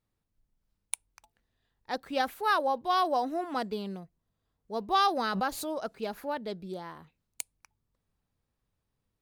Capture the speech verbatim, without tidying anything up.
Akuafoɔ a wɔbɔ wɔn ho mmɔden no, wɔbɔ wɔn aba so akuafoɔ da biara.